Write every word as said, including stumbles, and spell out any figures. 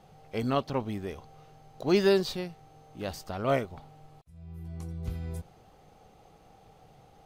en otro video. Cuídense y hasta luego.